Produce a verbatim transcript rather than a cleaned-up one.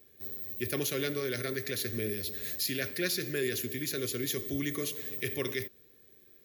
Y estamos hablando de las grandes clases medias. Si las clases medias utilizan los servicios públicos es porque